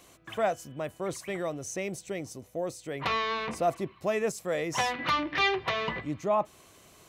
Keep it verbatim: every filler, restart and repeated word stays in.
frets with my first finger on the same string, so fourth string. So after you play this phrase, you drop